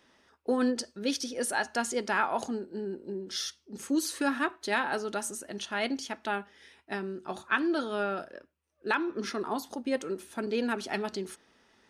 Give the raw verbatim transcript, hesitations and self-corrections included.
Und wichtig ist, dass ihr da auch einen, einen Fuß für habt, ja, also das ist entscheidend. Ich habe da ähm, auch andere Lampen schon ausprobiert und von denen habe ich einfach den